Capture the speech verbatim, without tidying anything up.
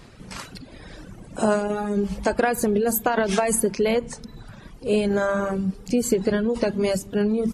Uh, takrat sem bila stara dvajset let in uh, tisti trenutek mi je spremenil